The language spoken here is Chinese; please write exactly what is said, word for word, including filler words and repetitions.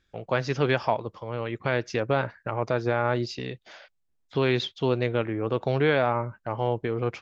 嗯关系特别好的朋友一块结伴，然后大家一起做一做那个旅游的攻略啊，然后比如说出